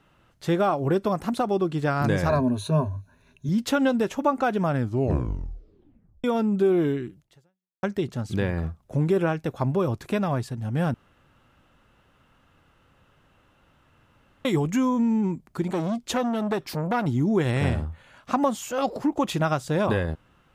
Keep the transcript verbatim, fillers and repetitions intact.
제가 오랫동안 탐사보도 기자한 네. 사람으로서 이천 년대 초반까지만 해도 의원들 할 때 있지 않습니까? 네. 공개를 할 때 관보에 어떻게 나와 있었냐면 요즘 그러니까 이천 년대 중반 이후에 네. 한번 쑥 훑고 지나갔어요. 네.